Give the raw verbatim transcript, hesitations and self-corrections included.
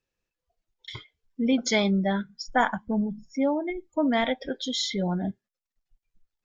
Leggenda: sta a promozione come a retrocessione.